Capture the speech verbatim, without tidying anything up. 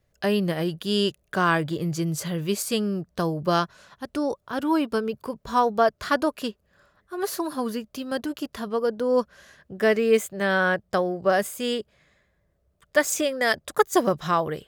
ꯑꯩꯅ ꯑꯩꯒꯤ ꯀꯥꯔꯒꯤ ꯏꯟꯖꯤꯟ ꯁꯔꯕꯤꯁꯤꯡ ꯇꯧꯕ ꯑꯗꯨ ꯑꯔꯣꯏꯕ ꯃꯤꯀꯨꯞ ꯐꯥꯎꯕ ꯊꯥꯗꯣꯛꯈꯤ, ꯑꯃꯁꯨꯡ ꯍꯧꯖꯤꯛꯇꯤ ꯃꯗꯨꯒꯤ ꯊꯕꯛ ꯑꯗꯨ ꯒꯔꯦꯖꯅ ꯇꯧꯕ ꯑꯁꯤ ꯇꯁꯦꯡꯅ ꯇꯨꯀꯠꯆꯕ ꯐꯥꯎꯔꯦ꯫